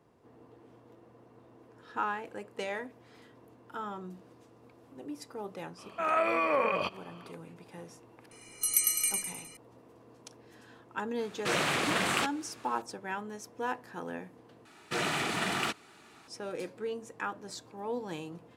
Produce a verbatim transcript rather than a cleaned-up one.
high, like there. Um, let me scroll down so you can know what I'm doing, because, okay. I'm going to just put some spots around this black color so it brings out the scrolling